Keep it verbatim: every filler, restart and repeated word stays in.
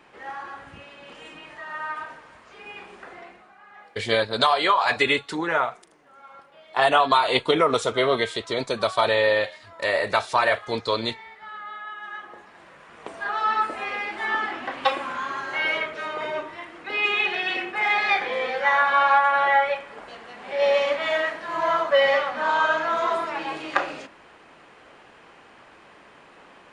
Cioè, no, io addirittura. Eh no, ma e quello lo sapevo che effettivamente è da fare, è da fare appunto ogni.